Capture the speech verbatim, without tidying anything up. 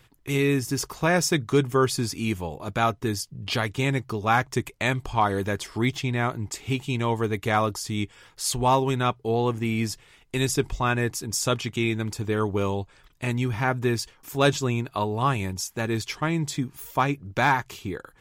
is this classic good versus evil about this gigantic galactic empire that's reaching out and taking over the galaxy, swallowing up all of these innocent planets and subjugating them to their will. And you have this fledgling alliance that is trying to fight back here.